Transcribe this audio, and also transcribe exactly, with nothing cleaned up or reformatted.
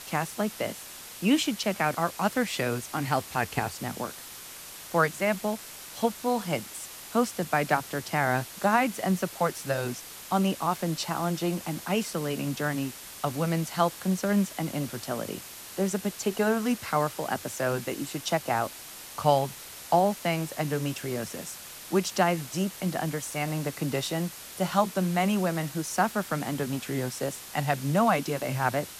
podcasts like this, you should check out our other shows on Health Podcast Network. For example, Hopeful Hints, hosted by Doctor Tara, guides and supports those on the often challenging and isolating journey of women's health concerns and infertility. There's a particularly powerful episode that you should check out called All Things Endometriosis, which dives deep into understanding the condition to help the many women who suffer from endometriosis and have no idea they have it